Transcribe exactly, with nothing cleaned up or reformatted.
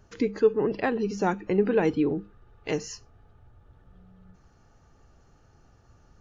gegriffen und ehrlich gesagt eine Beleidigung. S.